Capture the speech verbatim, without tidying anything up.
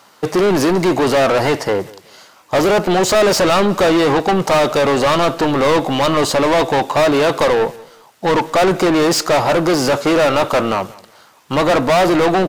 बेहतरीन जिंदगी गुजार रहे थे। हजरत मूसा अलैहिस्सलाम का ये हुक्म था कि रोजाना तुम लोग मन और सलवा को खा लिया करो और कल के लिए इसका हरगिज जखीरा न करना, मगर बाज लोगों